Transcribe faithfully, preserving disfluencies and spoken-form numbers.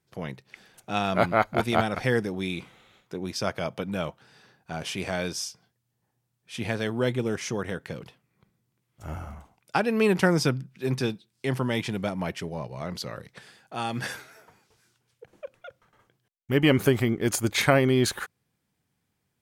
point um, with the amount of hair that we that we suck up. But no, uh, she has she has a regular short hair coat. Oh. I didn't mean to turn this into information about my Chihuahua. I'm sorry. Um, Maybe I'm thinking it's the Chinese